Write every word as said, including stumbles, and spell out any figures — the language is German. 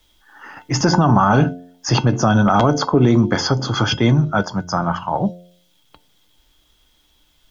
Ist es normal, sich mit seinen Arbeitskollegen besser zu verstehen als mit seiner Frau?